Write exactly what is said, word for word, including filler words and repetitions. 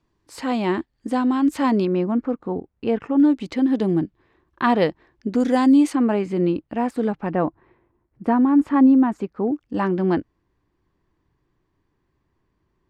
शाहया जामान शाहनि मेगनफोरखौ एरख्ल'नो बिथोन होदोंमोन आरो दुर्रानी साम्रायजोनि राजउलाफादाव जामान शाहनि मासिखौ लांदोंमोन।